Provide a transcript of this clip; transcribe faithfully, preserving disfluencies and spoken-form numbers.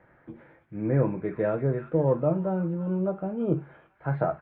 目を向けてあげると、だんだん自分の中に他者